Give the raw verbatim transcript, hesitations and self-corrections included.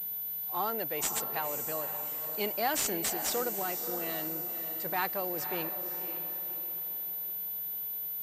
on the basis of palatability. In essence, it's sort of like when tobacco was being